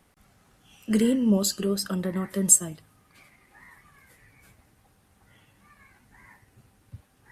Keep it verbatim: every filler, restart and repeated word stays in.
Green moss grows on the northern side.